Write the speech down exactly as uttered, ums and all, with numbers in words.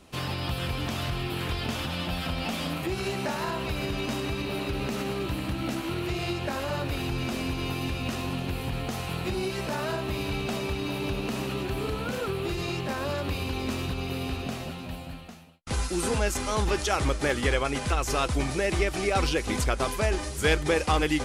Ուզում ես անվճար մտնել Երևանի տասը ակումբներ և լիարժեք լիցքաթափվել, ձեռք բեր անելիք